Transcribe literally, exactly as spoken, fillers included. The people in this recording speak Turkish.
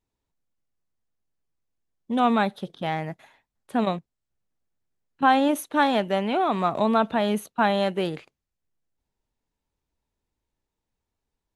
Normal kek yani. Tamam. Panya İspanya deniyor ama onlar panya İspanya değil.